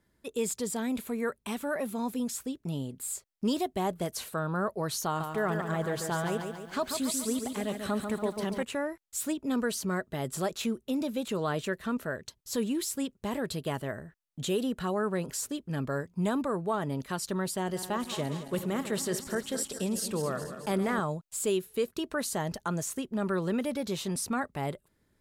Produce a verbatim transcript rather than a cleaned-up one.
is designed for your ever-evolving sleep needs. Need a bed that's firmer or softer on either side? Helps you sleep at a comfortable temperature? Sleep Number Smart Beds let you individualize your comfort, so you sleep better together. J D Power ranks Sleep Number number one in customer satisfaction with mattresses purchased in-store. And now, save fifty percent on the Sleep Number Limited Edition Smart Bed